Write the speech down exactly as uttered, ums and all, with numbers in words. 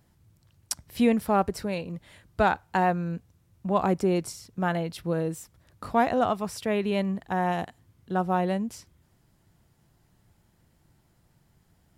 few and far between. But um, what I did manage was quite a lot of Australian uh, Love Island.